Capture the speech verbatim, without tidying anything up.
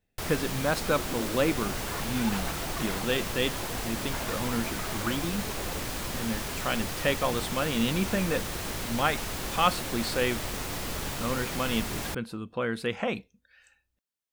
because it messed up the labor union deal. They, they, they think the owners are greedy, and they're trying to take all this money, and anything that might possibly save the owners money at the expense of the players they hate.